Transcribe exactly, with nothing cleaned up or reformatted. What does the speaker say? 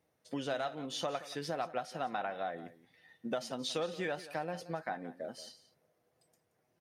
Disposarà d'un sol accés a la plaça de Maragall, d'ascensors i d'escales mecàniques.